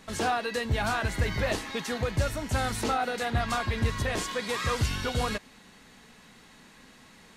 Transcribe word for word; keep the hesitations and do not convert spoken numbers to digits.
Harder than your hardest, they bet that you're a dozen times smarter than that mark in your test. Forget those, the one that